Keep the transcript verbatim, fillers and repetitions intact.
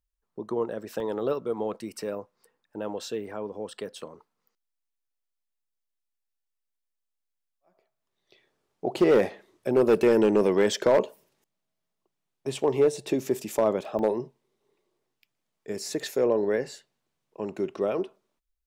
We'll go into everything in a little bit more detail, and then we'll see how the horse gets on. Okay, another day and another race card. This one here is a two fifty-five at Hamilton. It's six furlong race on good ground.